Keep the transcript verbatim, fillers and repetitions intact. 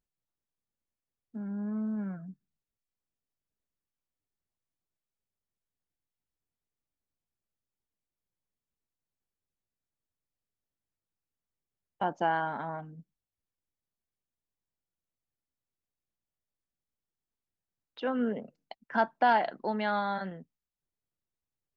음, 맞아. 음, 좀 갔다 오면